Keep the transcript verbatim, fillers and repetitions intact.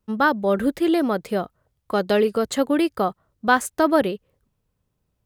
ବା ବଢ଼ୁଥିଲେ ମଧ୍ୟ କଦଳୀ ଗଛଗୁଡ଼ିକ ବାସ୍ତବରେ